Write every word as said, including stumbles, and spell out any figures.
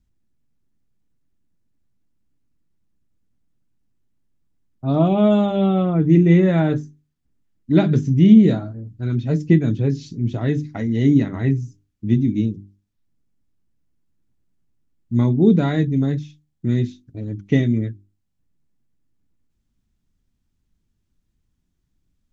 اه دي اللي هي. لا بس دي انا مش عايز كده، مش عايز مش عايز حقيقية، انا عايز فيديو جيم. موجود عادي، ماشي ماشي، آه، بكام يعني؟